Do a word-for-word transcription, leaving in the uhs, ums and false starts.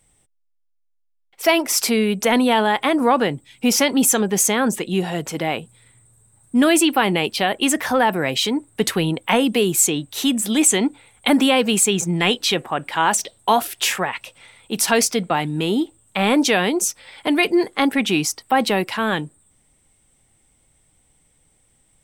Thanks to Daniela and Robin, who sent me some of the sounds that you heard today. Noisy by Nature is a collaboration between A B C Kids Listen and the A B C's nature podcast, Off Track. It's hosted by me, Anne Jones, and written and produced by Joe Kahn.